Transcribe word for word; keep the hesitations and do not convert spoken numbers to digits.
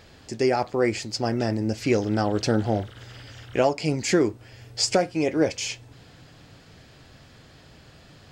did they operations my men in the field and now return home. It all came true, striking it rich.